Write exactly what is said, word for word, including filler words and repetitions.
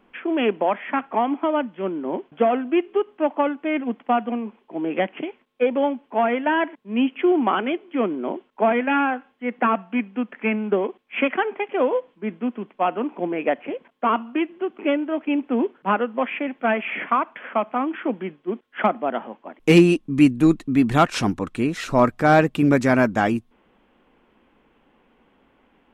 মৌসুমে বর্ষা কম হওয়ার জন্য জলবিদ্যুৎ প্রকল্পের উৎপাদন কমে গেছে এবং কয়লার নিচু মানের জন্য কয়লা যে তাপবিদ্যুৎ কেন্দ্র সেখান থেকেও বিদ্যুৎ উৎপাদন কমে গেছে। তাপবিদ্যুৎ কেন্দ্র কিন্তু ভারতবর্ষের প্রায় ষাট শতাংশ বিদ্যুৎ সরবরাহ করে। এই বিদ্যুৎ বিভ্রাট সম্পর্কে সরকার কিংবা যারা দায়িত্ব